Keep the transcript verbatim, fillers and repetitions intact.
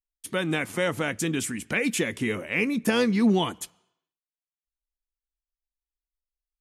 Spend that Fairfax Industries paycheck here anytime you want.